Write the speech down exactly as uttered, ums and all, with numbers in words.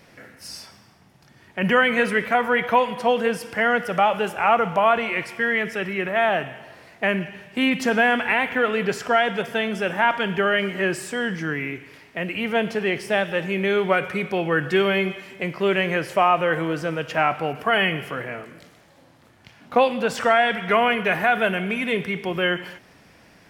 And during his recovery, Colton told his parents about this out-of-body experience that he had had. And he, to them, accurately described the things that happened during his surgery, and even to the extent that he knew what people were doing, including his father who was in the chapel praying for him. Colton described going to heaven and meeting people there.